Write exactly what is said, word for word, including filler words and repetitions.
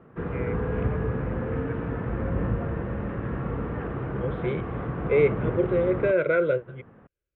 No, sí. Eh, aparte hay que agarrarlas.